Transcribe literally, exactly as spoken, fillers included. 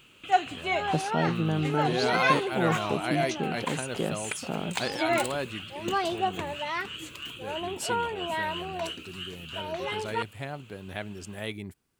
The five members yeah, I, I don't know. I, I, I kind of felt. I, I'm glad you, you told me that you didn't see the whole thing and that it didn't get any better, because I have been having this nagging